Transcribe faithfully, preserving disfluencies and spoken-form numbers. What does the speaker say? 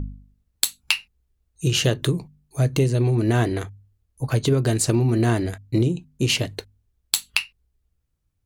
ishatu watezamu munana okakibaganisamu munana ni ishatu.